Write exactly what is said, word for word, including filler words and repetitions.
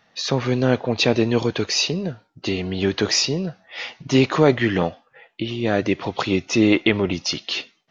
Son venin contient des neurotoxines, des myotoxines, des coagulants et a des propriétés hémolytiques.